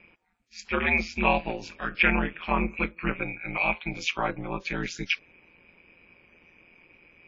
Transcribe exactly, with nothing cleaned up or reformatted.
Stirling's novels are generally conflict-driven and often describe military situations.